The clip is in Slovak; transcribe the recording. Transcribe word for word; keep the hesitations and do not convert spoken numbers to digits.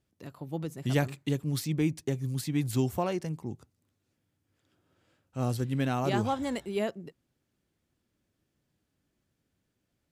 jako vůbec nechápem. Jak, jak, musí být, jak musí být zoufalej ten kluk? A zvedni mi náladu. Já hlavně... Ne, ja...